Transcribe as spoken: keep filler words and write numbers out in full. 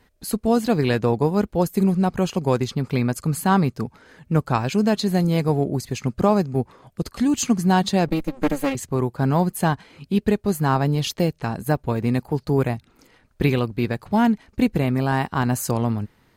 su pozdravile dogovor postignut na prošlogodišnjem klimatskom samitu, no kažu da će za njegovu uspješnu provedbu od ključnog značaja biti brza isporuka novca i prepoznavanje šteta za pojedine kulture. Prilog Bive Kwan pripremila je Ana Solomon.